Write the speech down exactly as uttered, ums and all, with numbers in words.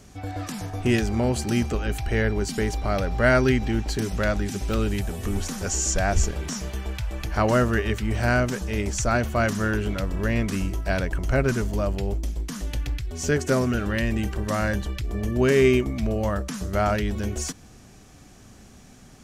He is most lethal if paired with Space Pilot Bradley due to Bradley's ability to boost assassins. However, if you have a sci-fi version of Randy at a competitive level, Sixth Element Randy provides way more value than